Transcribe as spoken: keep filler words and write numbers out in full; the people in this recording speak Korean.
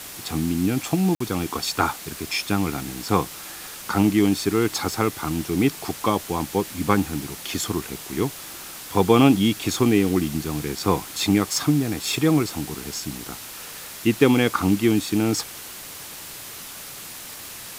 전민윤 총무부장의 것이다 이렇게 주장을 하면서 강기훈 씨를 자살 방조 및 국가보안법 위반 혐의로 기소를 했고요. 법원은 이 기소 내용을 인정을 해서 징역 삼 년의 실형을 선고를 했습니다. 이 때문에 강기훈 씨는